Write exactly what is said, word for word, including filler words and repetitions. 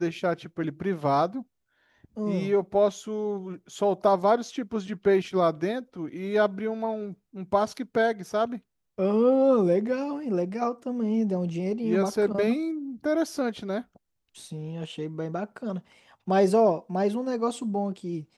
deixar tipo ele privado hum. e eu posso soltar vários tipos de peixe lá dentro e abrir uma, um, um passo que pegue, sabe? Ah, legal, hein? Legal também, dá um dinheirinho Ia ser bacana. bem interessante, né? Sim, achei bem bacana. Mas, ó, mais um negócio bom aqui.